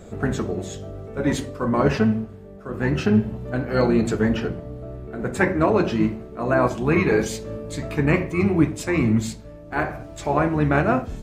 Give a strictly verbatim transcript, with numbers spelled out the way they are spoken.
principles. That is promotion, prevention, and early intervention. And the technology allows leaders to connect in with teams at timely manner